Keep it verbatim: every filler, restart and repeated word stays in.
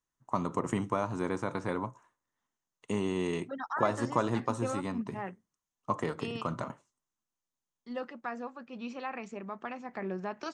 cuando por fin puedas hacer esa reserva, eh, Bueno, ah, ¿cuál es, cuál entonces es el aquí paso te voy a siguiente? contar. Ok, ok, Eh, contame. lo que pasó fue que yo hice la reserva para sacar los datos,